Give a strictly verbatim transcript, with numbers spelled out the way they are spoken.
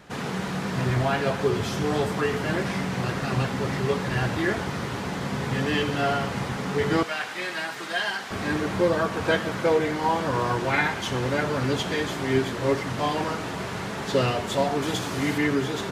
And you wind up with a swirl-free finish, like kind of like what you're looking at here. And then uh, we go back in after that, and we put our protective coating on, or our wax, or whatever. In this case, we use Ocean Polymer. It's uh, salt resistant, U V resistant.